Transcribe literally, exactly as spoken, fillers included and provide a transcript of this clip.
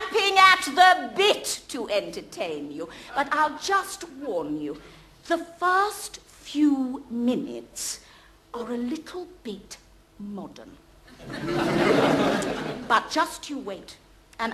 champing at the bit to entertain you. But I'll just warn you, the first few minutes are a little bit modern. But just you wait.